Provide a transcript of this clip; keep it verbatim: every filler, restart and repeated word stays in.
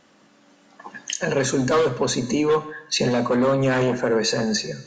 El resultado es positivo si en la colonia hay efervescencia.